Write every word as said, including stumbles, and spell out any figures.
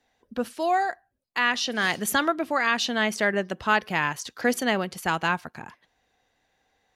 Before Ash and I, the summer before Ash and I started the podcast, Chris and I went to South Africa.